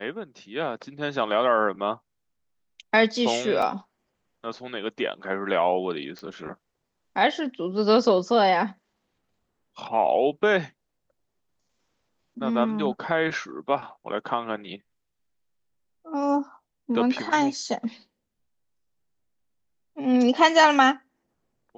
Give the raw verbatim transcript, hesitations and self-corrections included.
没问题啊，今天想聊点儿什么？还是继续从啊？那从哪个点开始聊？我的意思是，还是组织者手册呀？好呗，那咱们就嗯开始吧。我来看看你嗯，我们的屏幕，看一下。嗯，你看见了吗？